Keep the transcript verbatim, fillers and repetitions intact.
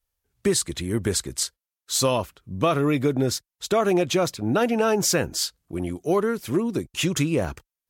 Biscuitier biscuits. Soft, buttery goodness starting at just ninety-nine cents when you order through the Q T app.